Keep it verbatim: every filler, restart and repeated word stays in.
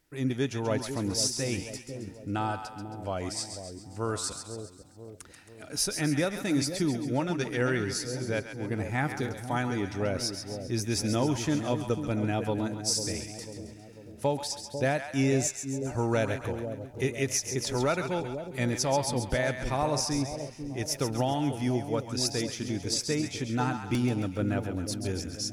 individual rights from the state, not vice versa. So, and the other thing is, too, one of the areas that we're going to have to finally address is this notion of the benevolent state. Folks, that is heretical. It, it's, it's heretical, and it's also bad policy. It's the wrong view of what the state should do. The state should not be in the benevolence business.